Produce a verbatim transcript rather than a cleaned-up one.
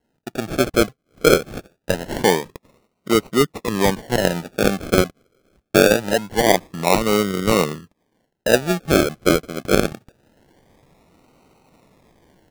consisted first and full, with this in one hand and said, there had brought mine own alone, every head that within.